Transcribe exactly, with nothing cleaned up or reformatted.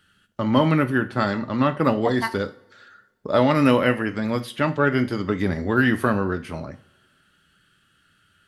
a moment of your time. I'm not going to waste it. I want to know everything. Let's jump right into the beginning. Where are you from originally?